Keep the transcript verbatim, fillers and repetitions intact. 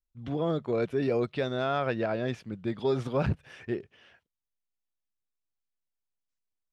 bourrin, quoi. Tu sais, il n'y a aucun art, il n'y a rien, ils se mettent des grosses droites. Et